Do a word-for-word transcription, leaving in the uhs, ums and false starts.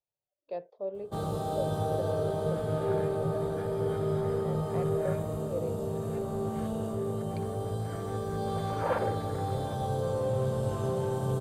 Catholic